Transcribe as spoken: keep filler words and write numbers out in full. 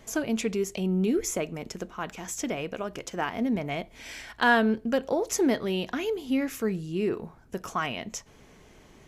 Also introduce a new segment to the podcast today, but I'll get to that in a minute. Um, but ultimately, I am here for you, the client.